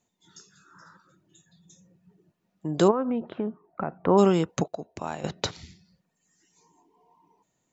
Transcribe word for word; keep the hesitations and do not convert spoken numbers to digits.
домики которые покупают